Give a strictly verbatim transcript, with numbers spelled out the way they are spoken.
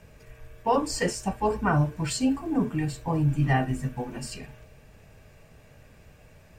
Ponce está formado por cinco núcleos o entidades de población.